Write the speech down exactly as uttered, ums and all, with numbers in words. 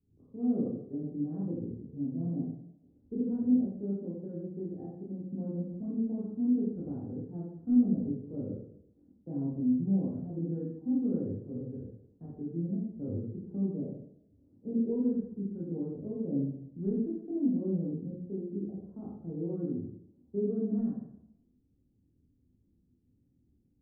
closed as we navigate the pandemic. The Department of Social Services estimates more than twenty-four hundred providers have permanently closed. Thousands more have endured temporary closure after being exposed to COVID. In order to keep her doors open, Richardson and Williams make safety a top priority. They wear masks,